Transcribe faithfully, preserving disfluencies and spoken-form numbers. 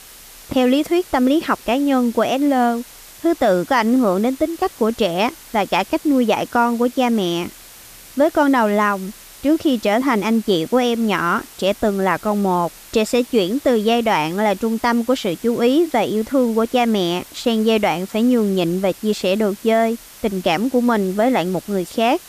Theo lý thuyết tâm lý học cá nhân của Adler, thứ tự có ảnh hưởng đến tính cách của trẻ và cả cách nuôi dạy con của cha mẹ. Với con đầu lòng, trước khi trở thành anh chị của em nhỏ, trẻ từng là con một. Trẻ sẽ chuyển từ giai đoạn là trung tâm của sự chú ý và yêu thương của cha mẹ sang giai đoạn phải nhường nhịn và chia sẻ đồ chơi, tình cảm của mình với lại một người khác.